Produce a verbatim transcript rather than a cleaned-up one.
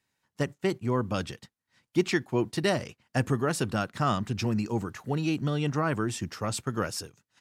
that fit your budget. Get your quote today at Progressive dot com to join the over twenty-eight million drivers who trust Progressive.